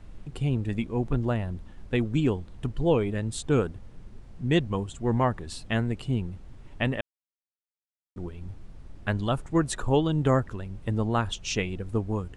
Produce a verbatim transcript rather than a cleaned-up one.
They came to the open land. They wheeled, deployed, and stood. Midmost were Marcus and the king, and wing, and leftwards Colin darkling in the last shade of the wood.